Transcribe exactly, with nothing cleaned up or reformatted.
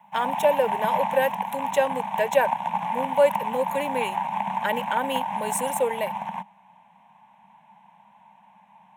आमच्या लग्ना उपरांत तुमच्या मुत्तज्याक मुंबयत नोकरी मेळ्ळी आनी आमी मैसूर सोडलें.